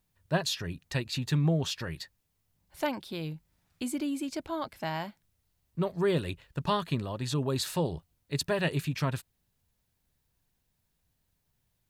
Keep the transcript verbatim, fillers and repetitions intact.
That street takes you to Moore Street. Thank you. Is it easy to park there? Not really. The parking lot is always full. It's better if you try to...